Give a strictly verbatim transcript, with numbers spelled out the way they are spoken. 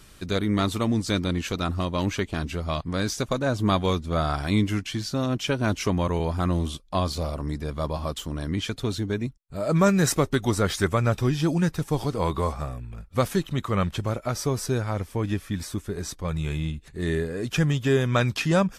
دارین، منظورم اون زندانی شدن ها و اون شکنجه ها و استفاده از مواد و اینجور چیزا چقدر شما رو هنوز آزار میده و باهاتونه؟ میشه توضیح بدین؟ من نسبت به گذشته و نتایج اون اتفاقات آگاهم و فکر میکنم که بر اساس حرفای فیلسوف اسپانیایی که میگه من کیم،